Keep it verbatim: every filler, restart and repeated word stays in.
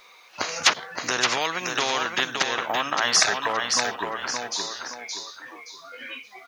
The revolving door did their on-ice record no good.